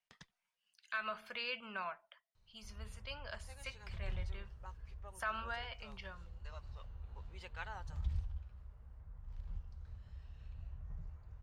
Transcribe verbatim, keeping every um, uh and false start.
I'm afraid not. He's visiting a sick relative somewhere in Germany. 내가 뭐 위에 깔아놨잖아.